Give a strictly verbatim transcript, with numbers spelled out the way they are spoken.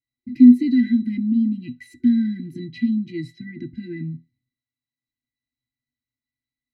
Consider how their meaning expands and changes through the poem.